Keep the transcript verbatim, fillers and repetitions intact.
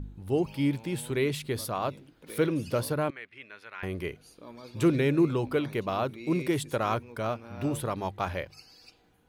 वो कीर्ति सुरेश के साथ फिल्म दसरा में भी नजर आएंगे, जो नेनू लोकल के बाद उनके इश्तराक का दूसरा मौका है।